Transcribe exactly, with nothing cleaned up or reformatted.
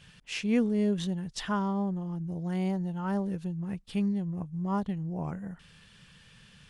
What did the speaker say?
She lives in a town on the land, and I live in my kingdom of mud and water.